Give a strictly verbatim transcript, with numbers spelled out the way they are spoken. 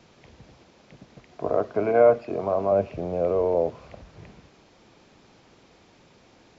проклятие монахини роуз.